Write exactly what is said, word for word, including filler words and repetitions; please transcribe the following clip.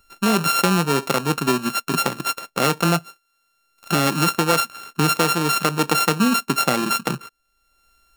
ну, обесценивает работу других специалистов. Поэтому, если у вас не сложилась работа с одним специалистом,